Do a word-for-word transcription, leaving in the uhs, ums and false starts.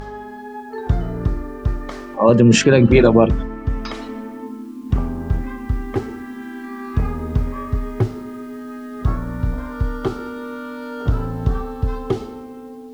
اه دي مشكلة كبيرة برضه.